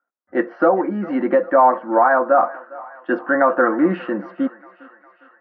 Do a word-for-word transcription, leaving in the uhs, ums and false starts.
It's so easy to get dogs riled up. Just bring out their leash and speak.